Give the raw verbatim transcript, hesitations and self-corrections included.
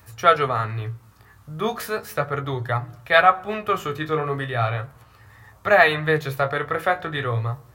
Ciao Giovanni. Dux sta per duca, che era appunto il suo titolo nobiliare. Pre invece sta per prefetto di Roma.